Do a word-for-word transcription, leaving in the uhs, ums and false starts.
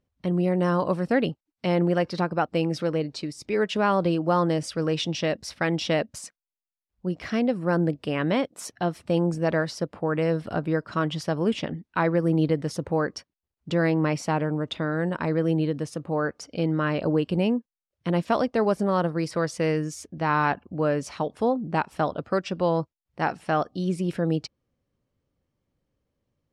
and we are now over thirty. And we like to talk about things related to spirituality, wellness, relationships, friendships. We kind of run the gamut of things that are supportive of your conscious evolution. I really needed the support during my Saturn return. I really needed the support in my awakening. And I felt like there wasn't a lot of resources that was helpful, that felt approachable, that felt easy for me to